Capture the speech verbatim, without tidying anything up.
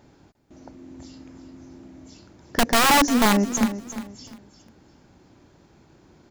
Как она называется?